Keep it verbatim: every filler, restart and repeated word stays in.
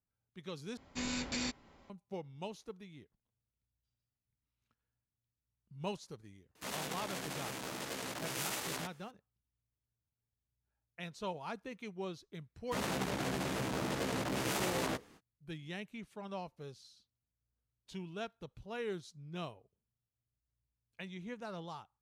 because this for most of the year. Most of the year. A lot of the guys have not, have not done it. And so I think it was important for the Yankee front office to let the players know, and you hear that a lot